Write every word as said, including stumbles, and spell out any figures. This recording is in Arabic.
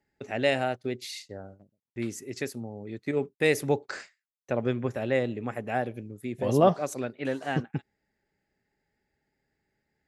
بنبث عليها تويتش في ايش اسمه يوتيوب فيسبوك ترى بنبث عليه اللي ما حد عارف انه في فيسبوك والله اصلا الى الان